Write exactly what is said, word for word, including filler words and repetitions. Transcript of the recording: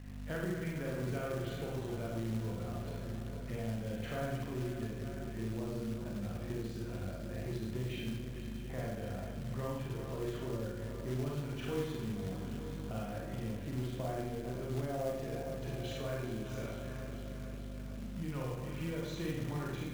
everything that was at our disposal that we knew about. And uh, tragically, it, it wasn't enough. His, uh, his addiction had uh, grown to the place where it wasn't a choice anymore. Uh, you know, he was fighting it. The way I like to, to describe it is, uh, you know, if you have stage one or two